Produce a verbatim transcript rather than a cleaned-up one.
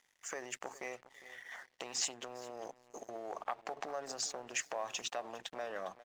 feliz porque tem sido o, a popularização do esporte está muito melhor.